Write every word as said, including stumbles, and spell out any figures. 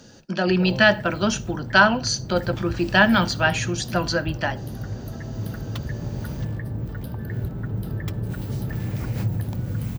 delimitat per dos portals, tot aprofitant els baixos dels habitatges.